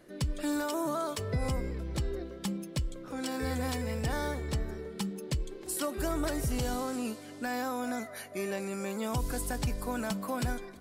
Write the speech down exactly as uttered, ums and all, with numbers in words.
No, oh, na na na na na. So kama siyaoni, nayaona, ila nimenyoka staki kona kona.